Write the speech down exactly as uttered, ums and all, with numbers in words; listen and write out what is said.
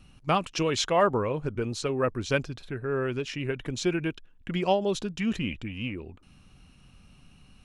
Mountjoy Scarborough had been so represented to her that she had considered it to be almost a duty to yield.